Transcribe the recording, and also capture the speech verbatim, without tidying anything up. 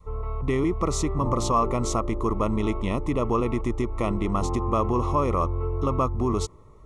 Dewi Persik mempersoalkan sapi kurban miliknya tidak boleh dititipkan di Masjid Babul Hoirot, Lebak Bulus.